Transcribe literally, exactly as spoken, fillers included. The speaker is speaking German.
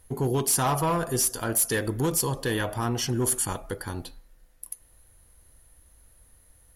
Okorozawa ist als der Geburtsort der japanischen Luftfahrt bekannt.